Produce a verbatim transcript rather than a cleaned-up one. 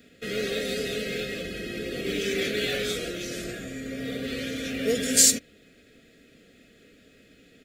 Well, this